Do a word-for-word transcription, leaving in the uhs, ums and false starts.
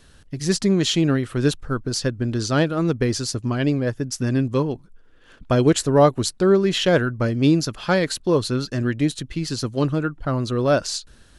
Existing machinery for this purpose had been designed on the basis of mining methods then in vogue, by which the rock was thoroughly shattered by means of high explosives and reduced to pieces of one hundred pounds or less.